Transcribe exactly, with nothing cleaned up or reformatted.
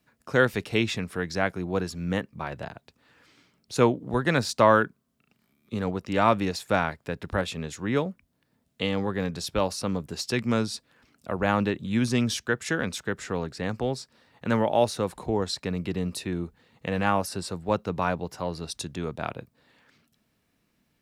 clarification for exactly what is meant by that. So we're going to start, you know, with the obvious fact that depression is real, and we're going to dispel some of the stigmas around it using scripture and scriptural examples. And then we're also, of course, going to get into an analysis of what the Bible tells us to do about it.